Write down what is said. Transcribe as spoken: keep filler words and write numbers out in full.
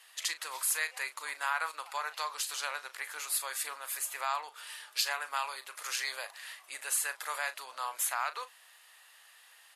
iz čitavog sveta i koji naravno, pored toga što žele da prikažu svoj film na festivalu, žele malo i da prožive i da se provedu u Novom Sadu.